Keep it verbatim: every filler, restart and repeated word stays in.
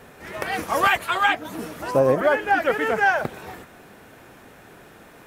Stay there. Peter, Peter.